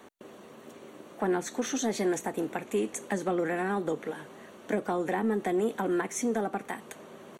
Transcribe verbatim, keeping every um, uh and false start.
Quan els cursos hagin estat impartits, es valoraran el doble, però caldrà mantenir el màxim de l'apartat.